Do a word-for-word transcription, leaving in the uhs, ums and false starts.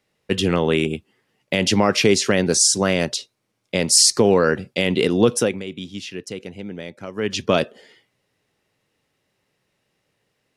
originally, and Jamar Chase ran the slant and scored, and it looked like maybe he should have taken him in man coverage, but